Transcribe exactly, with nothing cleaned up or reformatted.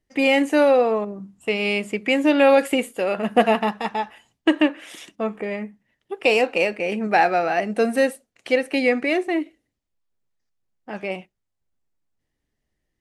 Pienso, sí, sí pienso, luego existo. Ok, ok, ok, ok, va, va, va. Entonces, ¿quieres que yo empiece? Ok.